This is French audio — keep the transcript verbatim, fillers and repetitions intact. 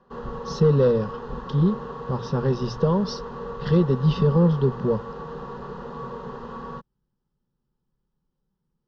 C'est l'air qui, par sa résistance, crée des différences de poids.